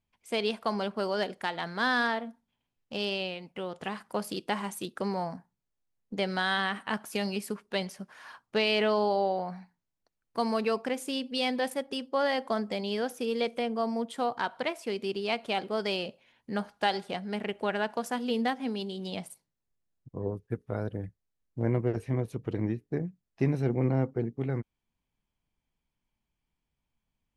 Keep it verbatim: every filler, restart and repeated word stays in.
Series como El Juego del Calamar, eh, entre otras cositas así como de más acción y suspenso. Pero como yo crecí viendo ese tipo de contenido, sí le tengo mucho aprecio y diría que algo de nostalgia. Me recuerda cosas lindas de mi niñez. Oh, qué padre. Bueno, pero sí me sorprendiste. ¿Tienes alguna película